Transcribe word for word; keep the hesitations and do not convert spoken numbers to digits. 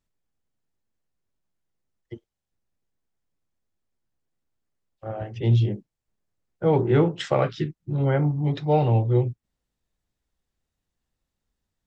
Ah, entendi. Eu, eu te falar que não é muito bom não, viu?